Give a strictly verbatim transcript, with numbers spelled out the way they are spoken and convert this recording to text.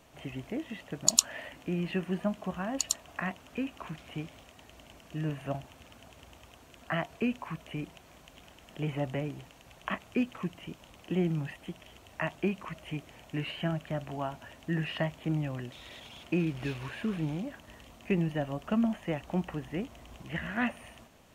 activité justement, et je vous encourage à écouter le vent, à écouter les abeilles, à écouter les moustiques, à écouter le chien qui aboie, le chat qui miaule, et de vous souvenir que nous avons commencé à composer grâce